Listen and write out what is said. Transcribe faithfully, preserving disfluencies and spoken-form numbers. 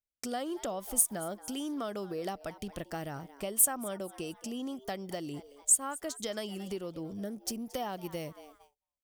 Client ಆಫೀಸ್ನ clean ಮಾಡೋ ವೇಳಾಪಟ್ಟಿ ಪ್ರಕಾರ ಕೆಲ್ಸ ಮಾಡೋಕೆ ಕ್ಲೀನಿಂಗ್ ತಂಡದಲ್ಲಿ ಸಾಕಷ್ಟ್ ಜನ ಇಲ್ದಿರೋದು ನಂಗ್ ಚಿಂತೆ ಆಗಿದೆ.